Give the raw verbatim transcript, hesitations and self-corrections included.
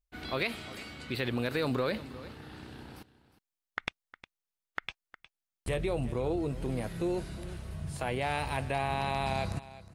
Oke, bisa dimengerti Om Bro ya? Jadi Om Bro, untungnya tuh saya ada